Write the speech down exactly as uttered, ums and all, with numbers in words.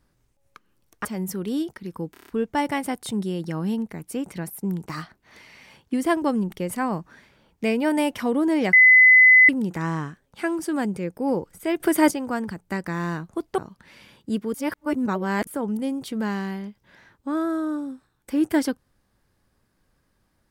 잔소리 그리고 볼빨간 사춘기의 여행까지 들었습니다. 유상범님께서 내년에 결혼을 약속입니다. 향수 만들고 셀프 사진관 갔다가 호떡 이보지 마와 수 없는 주말. 와 데이트하셨